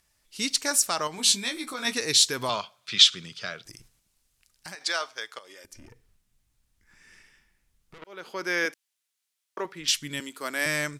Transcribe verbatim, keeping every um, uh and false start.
هیچ کس فراموش نمی‌کنه که اشتباه پیش بینی کردی. عجب حکایتیه. به قول خودت رو پیش بینی میکنه